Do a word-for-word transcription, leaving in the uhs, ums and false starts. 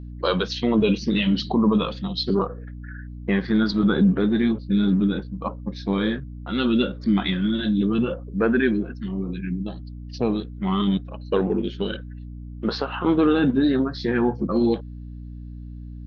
بس في مدرسين يعني مش كله بدأ في نفس الوقت. يعني في ناس بدأت بدري وفي ناس بدأت متأخر شوية. أنا بدأت مع يعني أنا اللي بدأ بدري بدأت مع بدري بدأت بدأت معاه متأخر برضه شوية. بس الحمد لله الدنيا ماشية. هو في الأول